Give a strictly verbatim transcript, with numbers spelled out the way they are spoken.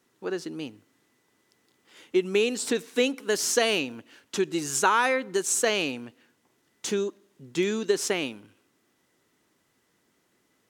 What does it mean? It means to think the same, to desire the same, to do the same.